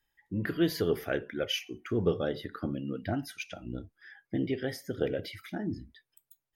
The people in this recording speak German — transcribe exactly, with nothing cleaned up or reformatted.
Größere Faltblattstrukturbereiche kommen nur dann zustande, wenn die Reste relativ klein sind.